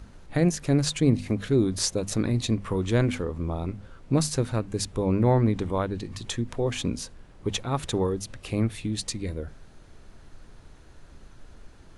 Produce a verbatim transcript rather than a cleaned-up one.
Hence Kenestrini concludes that some ancient progenitor of man must have had this bone normally divided into two portions, which afterwards became fused together.